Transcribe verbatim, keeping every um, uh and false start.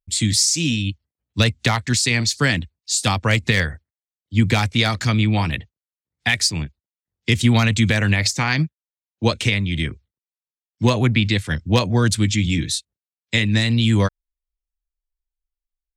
to see, like Doctor Sam's friend, stop right there. You got the outcome you wanted. Excellent. If you want to do better next time, what can you do? What would be different? What words would you use? And then you are